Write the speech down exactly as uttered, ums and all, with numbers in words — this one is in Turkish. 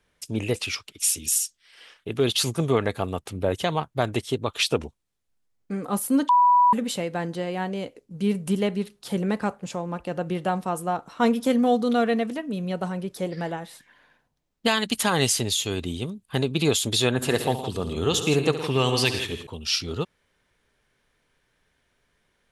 Milletçe çok eksiyiz. E, böyle çılgın bir örnek anlattım belki ama bendeki bakış da bu. Hmm, Aslında çok bir şey bence. Yani bir dile bir kelime katmış olmak ya da birden fazla hangi kelime olduğunu öğrenebilir miyim ya da hangi kelimeler? Yani bir tanesini söyleyeyim. Hani biliyorsun biz örneğin telefon kullanıyoruz. Birinde kulağımıza götürüp konuşuyoruz.